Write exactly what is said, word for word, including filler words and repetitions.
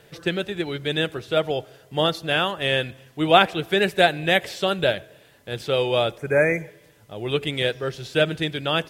Timothy that we've been in for several months now, and we will actually finish that next Sunday. And so uh, today uh, we're looking at verses seventeen through nineteen.